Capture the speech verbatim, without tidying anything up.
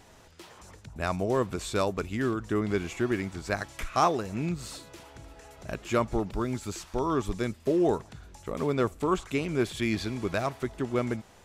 Now more of Vassell, but here doing the distributing to Zach Collins. That jumper brings the Spurs within four. Trying to win their first game this season without Victor Wembanyama.